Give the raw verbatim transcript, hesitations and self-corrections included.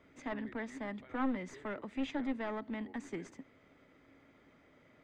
seven percent promise for official development assistance.